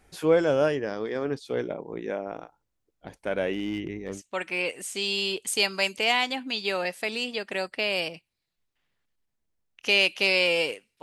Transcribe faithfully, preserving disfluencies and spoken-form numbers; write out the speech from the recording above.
Venezuela, Daira, voy a Venezuela, voy a, a estar ahí. en- Porque si, si en veinte años mi yo es feliz, yo creo que, que, que